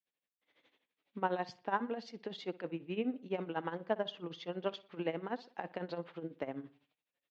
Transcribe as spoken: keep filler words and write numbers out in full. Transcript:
Malestar amb la situació que vivim i amb la manca de solucions als problemes a què ens enfrontem.